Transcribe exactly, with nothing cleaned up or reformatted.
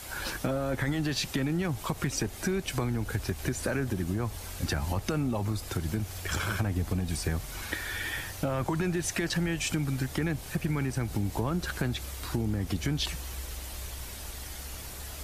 아, 강현재 씨께는요 커피 세트, 주방용 칼 세트, 쌀을 드리고요. 자, 어떤 러브 스토리든 편하게 보내주세요. 아, 골든디스크에 참여해주시는 분들께는 해피머니 상품권, 착한 식품의 기준